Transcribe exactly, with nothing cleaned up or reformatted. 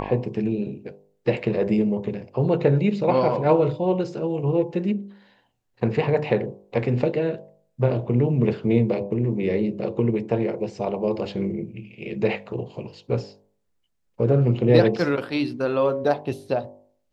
حته الضحك القديم وكده. هما كان ليه بصراحه في اه. الاول خالص، اول ما هو ابتدي كان في حاجات حلوه، لكن فجاه بقى كلهم رخمين، بقى كله بيعيد، بقى كله بيتريق بس على بعض عشان ضحك وخلاص بس. فده اللي مخليها الضحك وحش. الرخيص ده اللي هو الضحك السهل.